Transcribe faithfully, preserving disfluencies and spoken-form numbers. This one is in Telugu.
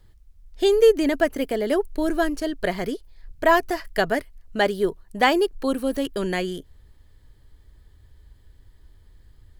హిందీ దినపత్రికలలో పూర్వాంచల్ ప్రహరీ, ప్రాతః ఖబర్ మరియు దైనిక్ పూర్వోదయ్ ఉన్నాయి.